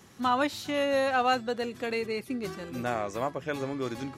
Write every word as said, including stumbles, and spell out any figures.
ماوش आवाज بدل کړي دي څنګه چل نه زما په خیال زموږ اوریدونکو